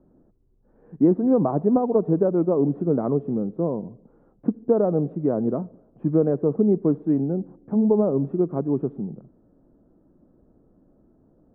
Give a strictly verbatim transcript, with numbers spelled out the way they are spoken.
예수님은 마지막으로 제자들과 음식을 나누시면서 특별한 음식이 아니라 주변에서 흔히 볼 수 있는 평범한 음식을 가지고 오셨습니다.